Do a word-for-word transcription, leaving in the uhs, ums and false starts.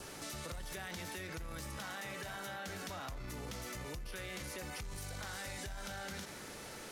Прочь гонит и грусть, айда на рыбалку. Лучшее из всех чувств, айда на рыбалку.